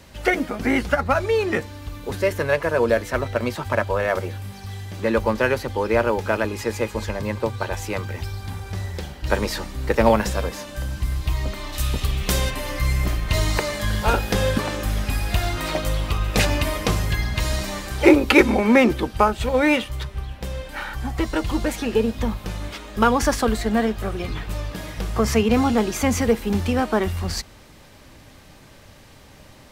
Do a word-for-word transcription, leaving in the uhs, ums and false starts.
Dentro de esta familia. Ustedes tendrán que regularizar los permisos para poder abrir. De lo contrario, se podría revocar la licencia de funcionamiento para siempre. Permiso. Que tenga buenas tardes. Ah. ¿En qué momento pasó esto? No te preocupes, Jilguerito. Vamos a solucionar el problema. Conseguiremos la licencia definitiva para el funcionamiento.